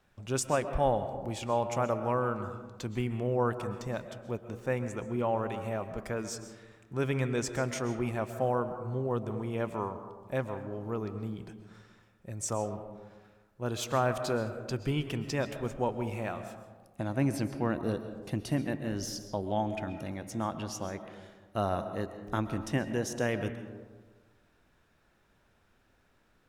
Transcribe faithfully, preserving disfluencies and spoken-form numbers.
Just like Paul, we should all try to learn to be more content with the things that we already have, because living in this country, we have far more than we ever, ever will really need. And so let us strive to, to be content with what we have. And I think it's important that contentment is a long-term thing. It's not just like, uh, it, I'm content this day, but